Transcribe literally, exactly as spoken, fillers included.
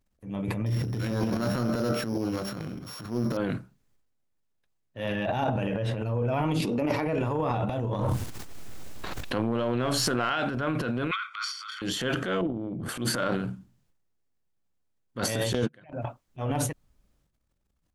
ما بيكملش ست يعني شهور. مثلا ثلاث شهور مثلا بس فول تايم. آه، اقبل يا باشا، لو لو انا مش قدامي حاجه اللي هو هقبله اه. طب ولو نفس العقد ده متقدم في الشركة وفلوس أقل بس في آه، شركة. لو لو نفس